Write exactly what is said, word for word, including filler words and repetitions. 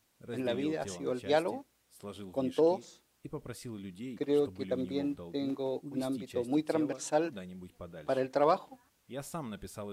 en la vida ha sido el diálogo con todos. Creo que también tengo un ámbito muy transversal para el trabajo.